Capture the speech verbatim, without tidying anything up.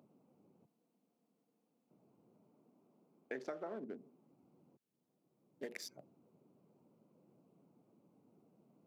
Exactamente. Exacto.